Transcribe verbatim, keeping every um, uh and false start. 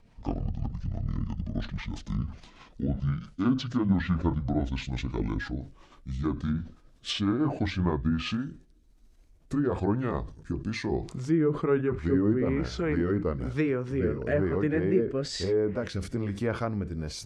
κάναμε την επικοινωνία για την πρόσκληση αυτή, ότι έτσι κι αλλιώς είχα την πρόθεση να σε καλέσω, γιατί σε έχω συναντήσει τρία χρόνια πιο πίσω. Δύο χρόνια πιο δύο πίσω. Ήτανε, δύο ήταν. Δύο, δύο. δύο. Έχω δύο, την okay. εντύπωση. Ε, εντάξει, αυτή την ηλικία χάνουμε την αίσθηση.